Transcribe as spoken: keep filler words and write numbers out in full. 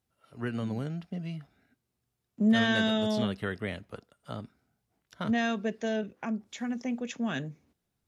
Written on the Wind, maybe? No. no, no that's not a Cary Grant, but um, huh. No, but the I'm trying to think which one.